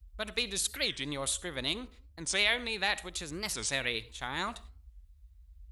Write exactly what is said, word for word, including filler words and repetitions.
But be discreet in your scrivening, and say only that which is necessary, child.